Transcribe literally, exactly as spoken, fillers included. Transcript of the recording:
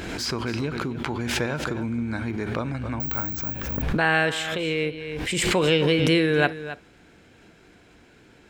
saurez lire que vous pourrez faire, que vous n'arrivez pas maintenant, par exemple? Bah, je serais, puis je pourrais aider euh, à